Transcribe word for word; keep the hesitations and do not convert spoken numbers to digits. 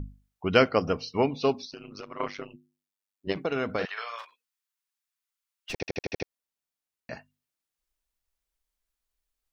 Куда колдовством собственным заброшен, не пропадем.